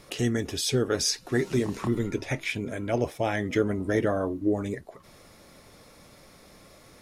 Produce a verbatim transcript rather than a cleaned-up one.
came into service, greatly improving detection and nullifying German radar warning equipment.